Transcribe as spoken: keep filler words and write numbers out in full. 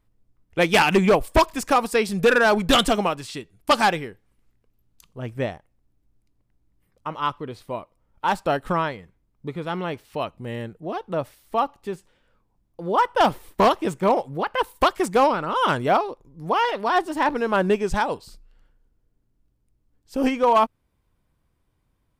Like, yeah, dude, yo, fuck this conversation. Da da da. We done talking about this shit. Fuck out of here. Like that. I'm awkward as fuck. I start crying because I'm like, fuck, man. What the fuck just... What the fuck is going... What the fuck is going on, yo? Why, why is this happening in my nigga's house? So he go off...